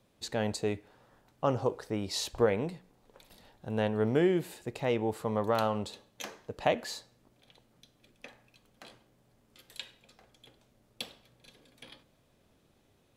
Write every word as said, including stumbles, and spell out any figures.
Just going to unhook the spring and then remove the cable from around the pegs.